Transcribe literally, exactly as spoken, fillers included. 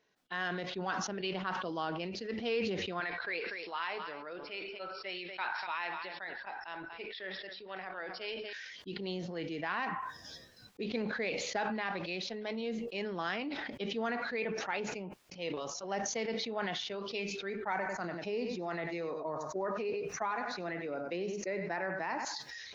Um, if you want somebody to have to log into the page, if you want to create slides or rotate, let's say you've got five different um, pictures that you want to have rotate, you can easily do that. We can create sub-navigation menus inline if you want to create a pricing table. So let's say that you want to showcase three products on a page, you want to do, or four page products, you want to do a base, good, better, best.